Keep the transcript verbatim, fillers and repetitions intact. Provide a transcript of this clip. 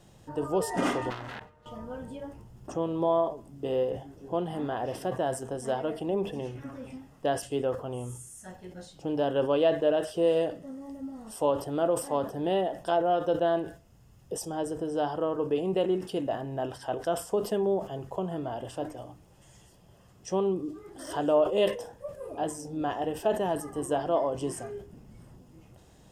وسط خودمون، چون ما به کنه معرفت حضرت زهرا که نمیتونیم دست پیدا کنیم، چون در روایت دارد که فاطمه رو فاطمه قرار دادن اسم حضرت زهرا رو به این دلیل که لأن الخلق فتموا عن کنه معرفتها، چون خلائق از معرفت حضرت زهرا عاجزن.